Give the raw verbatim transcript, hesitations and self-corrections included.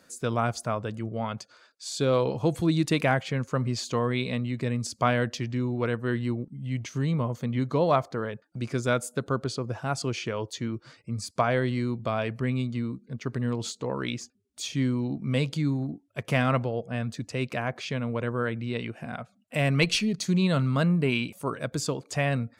It's the lifestyle that you want. So hopefully you take action from his story and you get inspired to do whatever you, you dream of and you go after it, because that's the purpose of the Hustle Show, to inspire you by bringing you entrepreneurial stories, to make you accountable and to take action on whatever idea you have. And make sure you tune in on Monday for episode ten,